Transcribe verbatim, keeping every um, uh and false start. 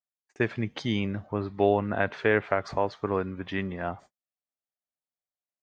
Stephanie Keene was born at Fairfax Hospital in Virginia.